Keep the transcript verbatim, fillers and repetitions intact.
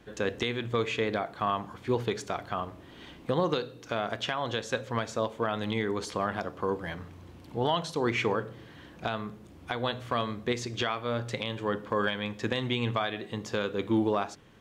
at uh, david vaucher dot com or fuel fix dot com. You'll know that uh, a challenge I set for myself around the new year was to learn how to program. Well, long story short, um, I went from basic Java to Android programming to then being invited into the Google Ask.